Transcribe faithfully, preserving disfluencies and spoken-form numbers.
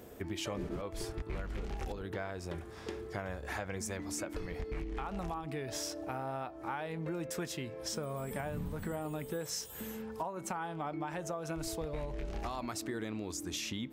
You'd be showing the ropes, learn from the older guys, and kind of have an example set for me. I'm the mongoose. Uh, I'm really twitchy, so like I look around like this all the time. I, my head's always on a swivel. Uh, my spirit animal is the sheep.